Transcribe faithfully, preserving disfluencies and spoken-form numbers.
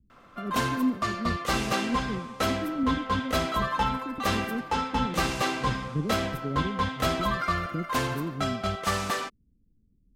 Давайте поговорим о том, как